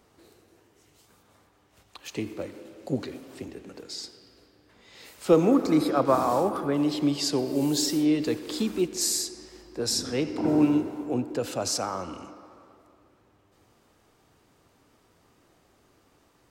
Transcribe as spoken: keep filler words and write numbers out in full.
Steht bei Google, findet man das. Vermutlich aber auch, wenn ich mich so umsehe, der Kiebitz, das Rebhuhn und der Fasan.